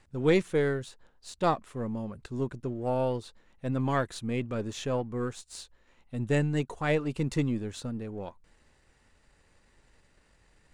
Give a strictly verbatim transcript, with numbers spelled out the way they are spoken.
The wayfarers stopped for a moment to look at the walls and the marks made by the shell bursts, and then they quietly continued their Sunday walk.